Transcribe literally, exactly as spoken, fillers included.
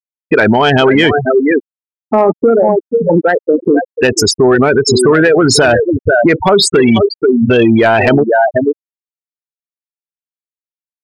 G'day, Maya. How are you? How are you? Oh, good. I'm great. That's the story, mate. That's the story. That was, uh, yeah, post the, the uh, Hamilton.